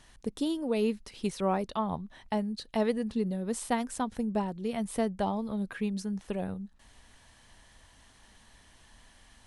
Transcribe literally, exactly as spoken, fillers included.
The king waved his right arm, and, evidently nervous, sang something badly and sat down on a crimson throne.